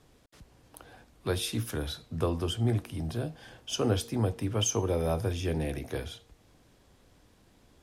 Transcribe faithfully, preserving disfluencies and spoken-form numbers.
Les xifres del dos mil quinze són estimatives sobre dades genèriques.